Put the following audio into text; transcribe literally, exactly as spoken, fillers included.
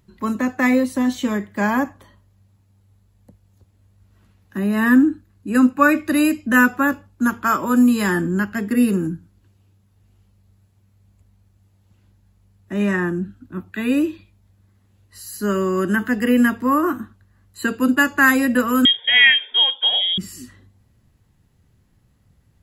Punta tayo sa shortcut. Ayan. Yung portrait dapat naka-on yan. Naka-green. Ayan. Okay. So, naka-green na po. So, punta tayo doon.